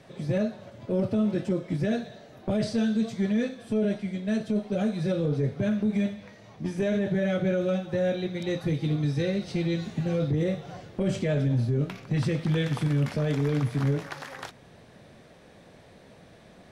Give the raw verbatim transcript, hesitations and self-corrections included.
Güzel. Ortam da çok güzel. Başlangıç günü, sonraki günler çok daha güzel olacak. Ben bugün bizlerle beraber olan değerli milletvekilimize, Şirin Ünal Bey'e hoş geldiniz diyorum. Teşekkürlerimi sunuyorum, saygılarımı sunuyorum.